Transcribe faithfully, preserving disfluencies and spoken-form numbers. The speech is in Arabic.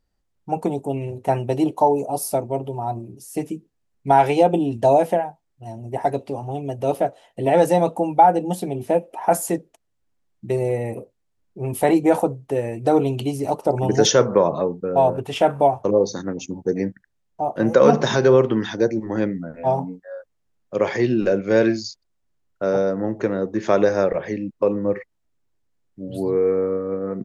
ممكن يكون كان بديل قوي أثر برضو مع السيتي، مع غياب الدوافع. يعني دي حاجة بتبقى مهمة، الدوافع. اللعيبة زي ما تكون بعد الموسم اللي فات حست ب من فريق بياخد دوري إنجليزي أكتر من موسم. بتشبع او اه ب... بتشبع. خلاص احنا مش محتاجين. اه انت قلت ممكن. حاجة برضو من الحاجات المهمة اه يعني، رحيل الفاريز. آه، ممكن اضيف عليها رحيل بالمر، بالظبط.